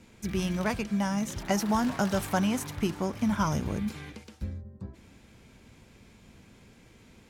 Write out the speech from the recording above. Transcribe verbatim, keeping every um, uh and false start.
being recognized as one of the funniest people in Hollywood.